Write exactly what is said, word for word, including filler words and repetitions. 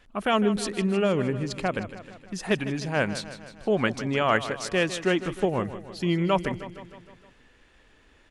I found him sitting alone in his cabin, his head in his hands, tormenting the eyes that stared straight before him, seeing nothing.